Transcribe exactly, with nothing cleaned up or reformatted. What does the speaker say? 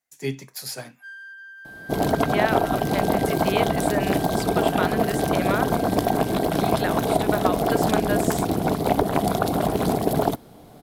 tätig zu sein. Ja, Authentizität ist ein super spannendes Thema. Wie glaubst du überhaupt, dass man das